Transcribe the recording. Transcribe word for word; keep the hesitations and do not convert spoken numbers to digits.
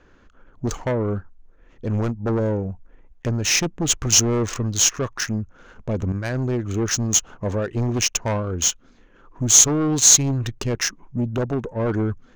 with horror and went below, and the ship was preserved from destruction by the manly exertions of our English tars, whose souls seemed to catch redoubled ardor